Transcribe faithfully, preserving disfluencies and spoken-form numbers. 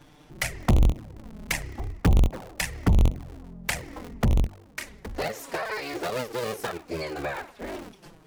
This guy is always doing something in the bathroom.